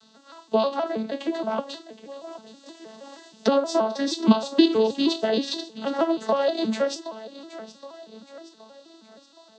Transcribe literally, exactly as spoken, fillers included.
Well, I mean, if you come out, those artists must be northeast based and have a prior interest.